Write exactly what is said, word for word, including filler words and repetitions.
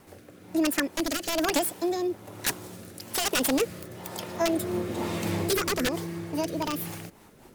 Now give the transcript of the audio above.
Jemand vom Antigrad, der gewohnt ist, in den Zigarettenanzünder. Und dieser Autohang wird über das